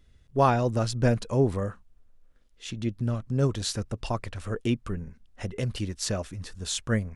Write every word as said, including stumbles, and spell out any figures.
While thus bent over, she did not notice that the pocket of her apron had emptied itself into the spring.